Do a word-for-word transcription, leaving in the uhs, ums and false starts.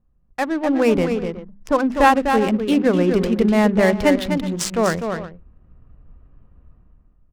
Everyone waited. So emphatically and eagerly did he demand their attention to his story.